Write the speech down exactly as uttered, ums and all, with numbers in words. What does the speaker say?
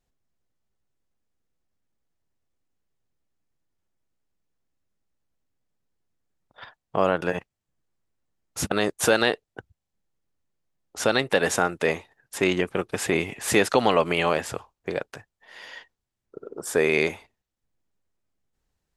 Órale, suena, suena, suena interesante. Sí, yo creo que sí. Sí, es como lo mío eso, fíjate. Sí.